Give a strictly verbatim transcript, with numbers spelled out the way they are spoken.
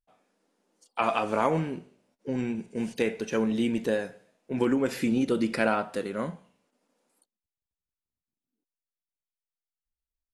A- avrà un, un- un tetto, cioè un limite, un volume finito di caratteri, no?